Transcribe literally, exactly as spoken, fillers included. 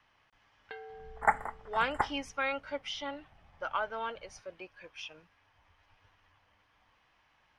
One key is for encryption, the other one is for decryption.